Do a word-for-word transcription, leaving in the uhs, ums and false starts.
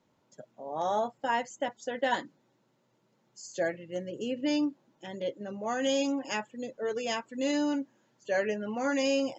till all five steps are done. Start it in the evening, end it in the morning, afternoon, early afternoon, start it in the morning,